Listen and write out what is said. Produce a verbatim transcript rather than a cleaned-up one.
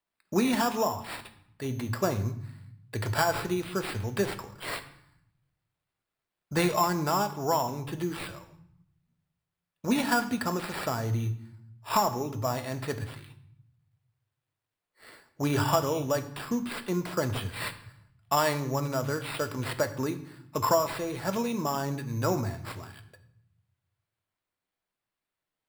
We have lost, they declaim, the capacity for civil discourse. They are not wrong to do so. We have become a society hobbled by antipathy. We huddle like troops in trenches, eyeing one another circumspectly across a heavily mined no man's land.